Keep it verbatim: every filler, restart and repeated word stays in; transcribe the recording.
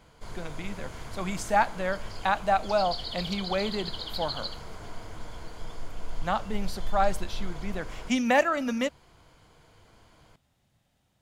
going to be there. So he sat there at that well and he waited for her, not being surprised that she would be there. He met her in the midst